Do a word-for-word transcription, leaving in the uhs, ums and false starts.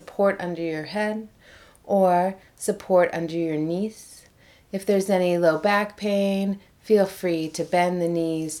support under your head or support under your knees. If there's any low back pain, feel free to bend the knees